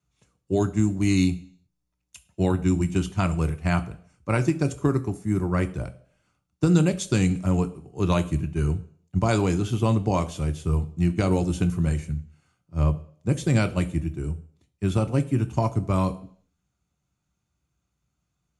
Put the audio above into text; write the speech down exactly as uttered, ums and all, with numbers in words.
Or do we, or do we just kind of let it happen? But I think that's critical for you to write that. Then the next thing I would, would like you to do, and by the way, this is on the blog site, so you've got all this information. Uh, next thing I'd like you to do is I'd like you to talk about